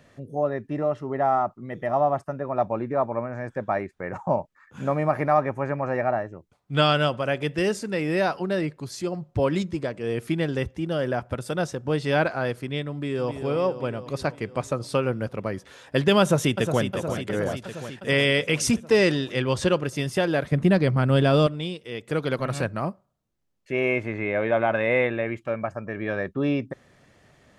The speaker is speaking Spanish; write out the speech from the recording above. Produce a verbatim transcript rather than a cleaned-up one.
un juego de tiros hubiera, me pegaba bastante con la política, por lo menos en este país, pero no me imaginaba que fuésemos a llegar a eso. No, no, para que te des una idea, una discusión política que define el destino de las personas se puede llegar a definir en un videojuego, video, bueno, video, cosas video, que pasan solo en nuestro país. El tema es así, te así, cuento. Así, te así, te cuento. Eh, existe el, el vocero presidencial de Argentina, que es Manuel Adorni, eh, creo que lo conoces, ¿no? Sí, sí, sí, he oído hablar de él, he visto en bastantes vídeos de Twitter.